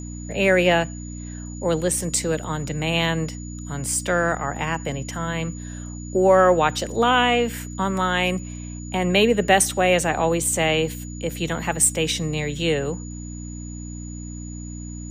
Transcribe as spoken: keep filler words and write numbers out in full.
area, or listen to it on demand on Stir, our app, anytime, or watch it live online. And maybe the best way, as I always say, if, if you don't have a station near you,